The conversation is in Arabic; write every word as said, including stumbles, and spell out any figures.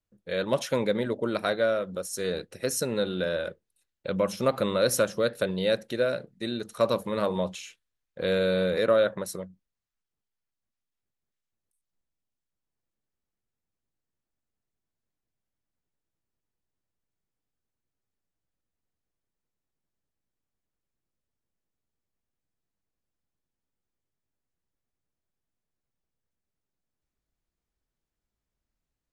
الماتش كان جميل وكل حاجة، بس تحس إن ال- برشلونة كان ناقصها شوية فنيات كده، دي اللي اتخطف منها الماتش. آه، إيه رأيك مثلا؟